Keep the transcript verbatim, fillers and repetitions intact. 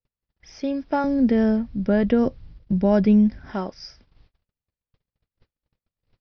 Simpang De Bedok Boarding House